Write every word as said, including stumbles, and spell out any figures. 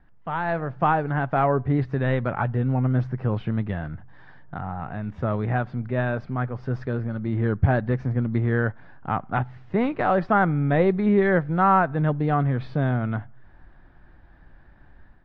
five or five and a half hour piece today, but I didn't want to miss the kill stream again. Uh, and so we have some guests. Michael Cisco is going to be here. Pat Dixon's going to be here. Uh, I think Alex Stein may be here. If not, then he'll be on here soon.